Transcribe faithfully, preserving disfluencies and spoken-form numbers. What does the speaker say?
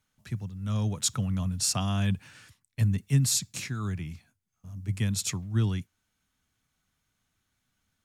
people to know what's going on inside, and the insecurity uh, begins to really